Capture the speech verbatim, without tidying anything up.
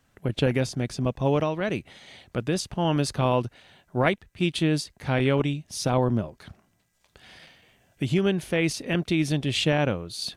which I guess makes him a poet already. But this poem is called Ripe Peaches, Coyote, Sour Milk. The human face empties into shadows.